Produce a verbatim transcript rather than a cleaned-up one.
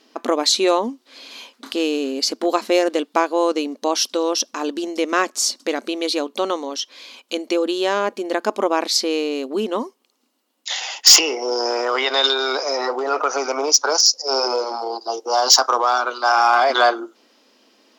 aprovació que se puga fer del pago d'impostos al vint de maig per a pimes i autònomos. En teoria tindrà que aprovar-se avui, no? Sí, eh, hoy, en el, eh, hoy en el Consejo de Ministros eh, la idea es aprobar la, la,